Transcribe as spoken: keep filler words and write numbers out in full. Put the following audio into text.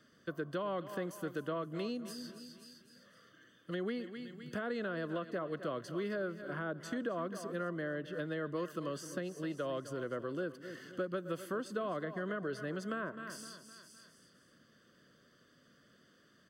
that the dog thinks that the dog needs. I mean, we, we, Patty and I have lucked out with dogs. We have had two dogs in our marriage, and they are both the most saintly dogs that have ever lived. But, but the first dog, I can remember, his name is Max.